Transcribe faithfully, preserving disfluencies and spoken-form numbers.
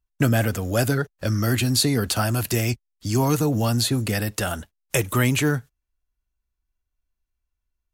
No matter the weather, emergency, or time of day, you're the ones who get it done. At Grainger,